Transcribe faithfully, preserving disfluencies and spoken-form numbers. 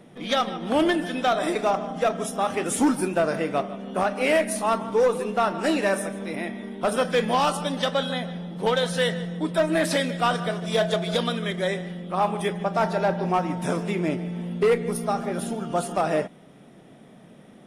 या मोमिन जिंदा रहेगा या गुस्ताखे रसूल जिंदा रहेगा। कहा एक साथ दो जिंदा नहीं रह सकते हैं। हजरत मुआज बिन जबल ने घोड़े से उतरने से इनकार कर दिया जब यमन में गए। कहा मुझे पता चला तुम्हारी धरती में एक गुस्ताखे रसूल बसता है।